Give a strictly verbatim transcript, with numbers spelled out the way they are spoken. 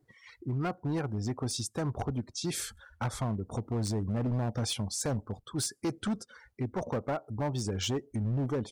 et maintenir des écosystèmes productifs afin de proposer une alimentation saine pour tous et toutes, et pourquoi pas d'envisager une nouvelle